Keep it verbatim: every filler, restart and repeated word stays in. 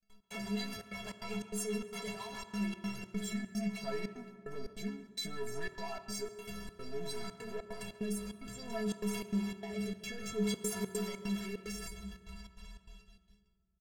religion to have realized that they're losing the war. It was influential statement that if the church would just listen to the